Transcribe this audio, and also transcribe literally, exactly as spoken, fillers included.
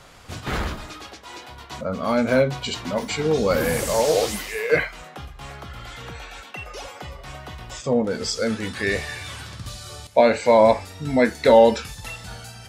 And Ironhead just knocks you away. Oh yeah. Thorn is M V P. By far. Oh my god.